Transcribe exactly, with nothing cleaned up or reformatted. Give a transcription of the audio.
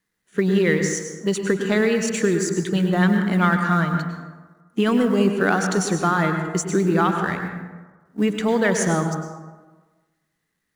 For years, this precarious truce between them and our kind. The only way for us to survive is through the offering. We've told ourselves